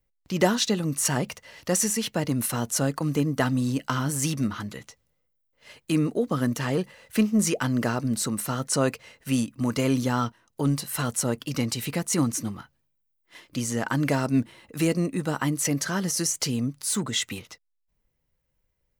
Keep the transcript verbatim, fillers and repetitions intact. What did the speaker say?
Die Darstellung zeigt, dass es sich bei dem Fahrzeug um den Dummy A sieben handelt. Im oberen Teil finden Sie Angaben zum Fahrzeug wie Modelljahr und Fahrzeugidentifikationsnummer. Diese Angaben werden über ein zentrales System zugespielt.